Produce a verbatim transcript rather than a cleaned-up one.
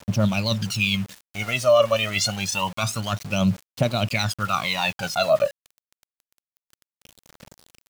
term. I love the team. They raised a lot of money recently, so best of luck to them. Check out Jasper dot A I because I love it.